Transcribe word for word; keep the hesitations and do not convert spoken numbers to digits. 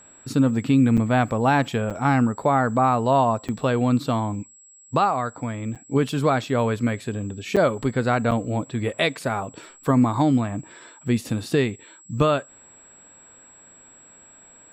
citizen of the Kingdom of Appalachia, I am required by law to play one song by our queen, which is why she always makes it into the show, because I don't want to get exiled from my homeland of East Tennessee. But